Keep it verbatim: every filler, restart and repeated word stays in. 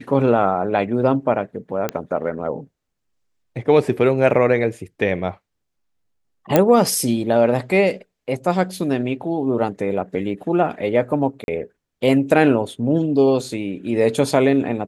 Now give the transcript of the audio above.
chicos la, la ayudan para que pueda cantar de nuevo. Es como si fuera un error en el sistema. Algo así, la verdad es que esta Hatsune Miku durante la película, ella como que entra en los mundos y, y de hecho sale en, en la